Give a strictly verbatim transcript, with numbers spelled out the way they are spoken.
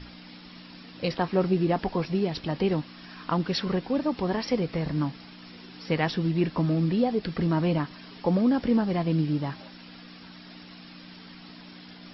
Esta flor vivirá pocos días, Platero, aunque su recuerdo podrá ser eterno. Será su vivir como un día de tu primavera, como una primavera de mi vida.